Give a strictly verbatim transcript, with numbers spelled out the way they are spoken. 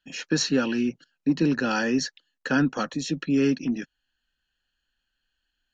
Especially little guys can't participate in the